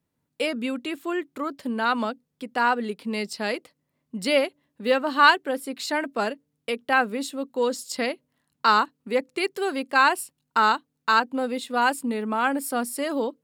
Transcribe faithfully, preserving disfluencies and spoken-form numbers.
a beautiful truth नामक किताब लिखने छथि जे व्यवहार प्रशिक्षण पर एकटा विश्वकोश छै आ व्यक्तित्व विकास आ आत्मविश्वास निर्माण सँ सेहो